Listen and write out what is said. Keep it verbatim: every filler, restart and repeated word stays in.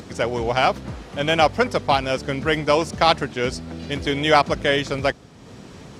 that we will have. And then our printer partners can bring those cartridges into new applications like